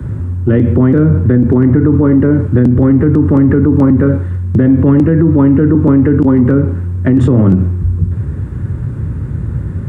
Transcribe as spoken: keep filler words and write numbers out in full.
like pointer, then pointer to pointer, then pointer to pointer to pointer, then pointer to pointer to pointer to pointer, and so on.